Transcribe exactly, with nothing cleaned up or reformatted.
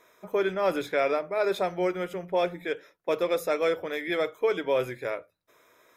کلی نازش کردم. بعدش هم بردیمش اون پارکی که پاتوق سگای خونگیه و کلی بازی کرد.